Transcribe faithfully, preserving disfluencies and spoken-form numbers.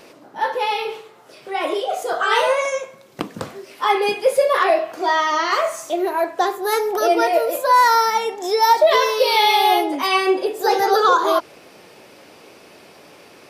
Okay, ready? So I I made this in art class. In art class, then look what's inside. Chuckins! And it's like a little hot.